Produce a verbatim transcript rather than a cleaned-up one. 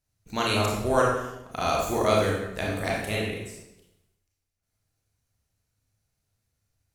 money off the board uh, for other Democratic candidates.